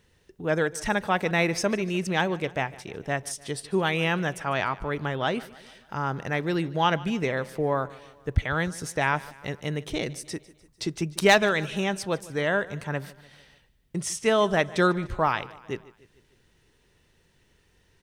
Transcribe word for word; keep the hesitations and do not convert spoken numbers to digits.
whether it's ten o'clock at night, if somebody needs me, I will get back to you. That's just who I am. That's how I operate my life. Um, and I really want to be there for the parents, the staff, and, and the kids to, to together enhance what's there and kind of instill that Derby pride that